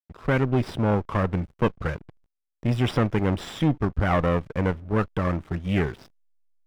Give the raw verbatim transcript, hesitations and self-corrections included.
incredibly small carbon footprint. These are something I'm super proud of and have worked on for years.